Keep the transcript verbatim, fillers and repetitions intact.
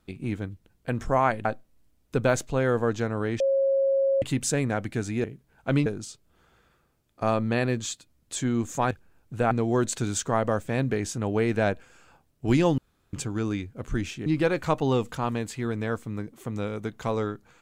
even, and pride at the best player of our generation. I keep saying that because he is. I mean, is uh, managed to find that in the words to describe our fan base in a way that we only to really appreciate. You get a couple of comments here and there from the from the the color